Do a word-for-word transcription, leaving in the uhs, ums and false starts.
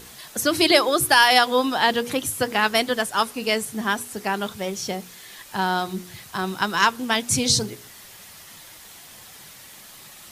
So viele Ostereier rum, äh, du kriegst sogar, wenn du das aufgegessen hast, sogar noch welche ähm, ähm, am Abendmahltisch. Und